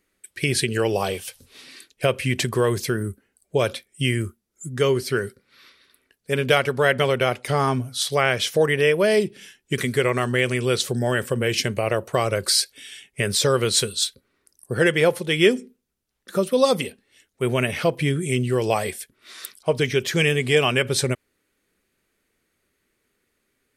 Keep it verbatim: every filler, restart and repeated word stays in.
peace in your life, help you to grow through what you go through. Then at drbradmiller.com slash 40-day way, you can get on our mailing list for more information about our products and services. We're here to be helpful to you because we love you. We want to help you in your life. Hope that you'll tune in again on episode